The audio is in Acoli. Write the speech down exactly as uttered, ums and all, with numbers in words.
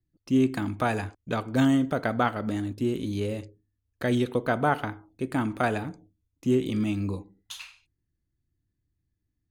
tye Kampala dok gangi pa Kabaka bene tye iye. Kayiko Kabaka ki Kampala tye i Mengo.